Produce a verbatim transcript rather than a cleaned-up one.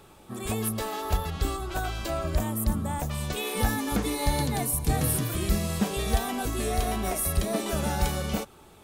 Cristo, tú no podrás andar y ya no tienes que sufrir y ya no tienes que llorar.